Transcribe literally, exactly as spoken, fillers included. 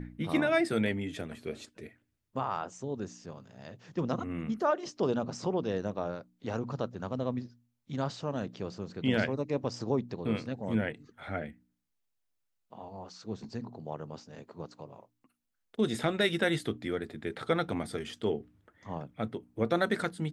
息長いですよね、ミュージシャンの人たちって。まあ、そうですよね。でもなんか、ギタリストでなんかソロでなんかやる方ってなかなかいらっしゃらない気がするんですけど、それだけやっぱすごいってことですね、うん、この。いない。はい。ああ、すごいですね。全国回れますね、くがつから。当時三大ギタリストって言われてて、高中正義と、はい、あと渡辺克美